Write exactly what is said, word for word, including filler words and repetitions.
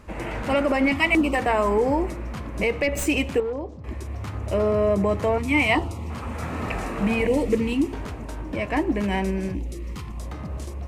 Kalau kebanyakan yang kita tahu, eh, Pepsi itu eh, botolnya ya biru bening, ya kan, dengan